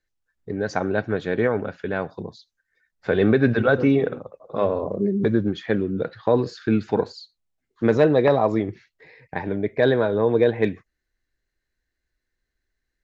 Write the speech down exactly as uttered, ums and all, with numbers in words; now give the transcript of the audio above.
الناس عاملاها في مشاريع ومقفلاها وخلاص. فالإمبيدد دلوقتي، اه الإمبيدد مش حلو دلوقتي خالص في الفرص. ما زال مجال عظيم. احنا بنتكلم على ان هو مجال حلو.